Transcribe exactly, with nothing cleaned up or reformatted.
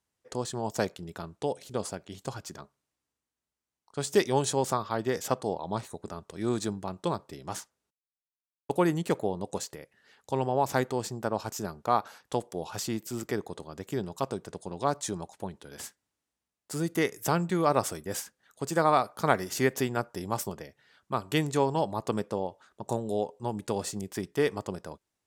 東島正幸二冠と弘前仁八段。そしてよん勝さん敗で佐藤天彦九段という順番となっています。残りに局を残して、このまま斎藤慎太郎八段がトップを走り続けることができるのかといったところが注目ポイントです。続いて残留争いです。こちらがかなり熾烈になっていますので、まあ、現状のまとめと今後の見通しについてまとめておきます。